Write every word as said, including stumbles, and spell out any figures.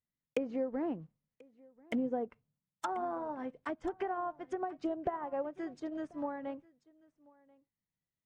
is your ring. And he was like, oh, I, I took it off. It's in my gym bag. I went to the gym this morning.